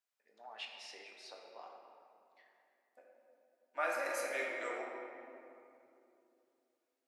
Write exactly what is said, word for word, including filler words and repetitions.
Eu não acho que seja o celular. Mas é isso, amigo. Eu